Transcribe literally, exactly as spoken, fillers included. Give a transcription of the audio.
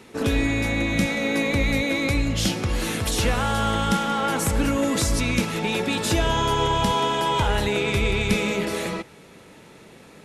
Криш в час грусти и печали.